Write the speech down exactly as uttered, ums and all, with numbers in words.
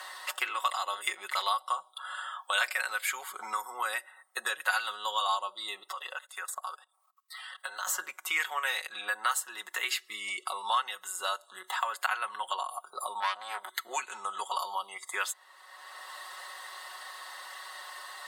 يحكي اللغة العربية بطلاقة، ولكن أنا بشوف إنه هو قدر يتعلم اللغة العربية بطريقة كتير صعبة. الناس اللي كتير هنا، الناس اللي بتعيش بألمانيا بالذات، اللي بتحاول تتعلم اللغة الألمانية وبتقول إنه اللغة الألمانية كتير